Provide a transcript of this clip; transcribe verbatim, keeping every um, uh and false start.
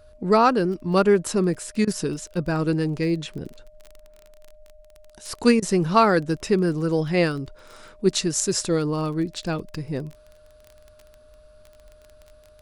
Rawdon muttered some excuses about an engagement, squeezing hard the timid little hand which his sister-in-law reached out to him.